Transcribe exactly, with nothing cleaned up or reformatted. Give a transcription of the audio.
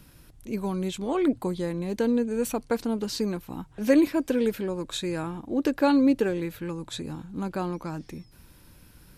Οι γονείς μου, όλη η οικογένεια ήταν ότι δεν θα πέφτανε από τα σύννεφα. Δεν είχα τρελή φιλοδοξία, ούτε καν μη τρελή φιλοδοξία να κάνω κάτι.